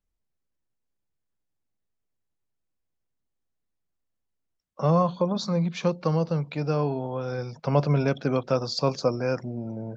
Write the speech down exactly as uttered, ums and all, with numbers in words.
اه خلاص نجيب شوية طماطم كده، والطماطم اللي هي بتبقى بتاعت الصلصة، اللي هي